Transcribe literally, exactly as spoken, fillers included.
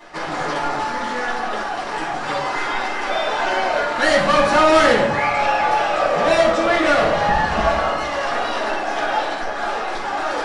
Hey folks, how are you? Hello, Toledo.